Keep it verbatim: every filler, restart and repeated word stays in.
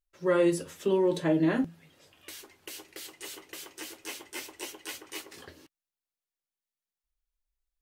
Rose Floral Toner.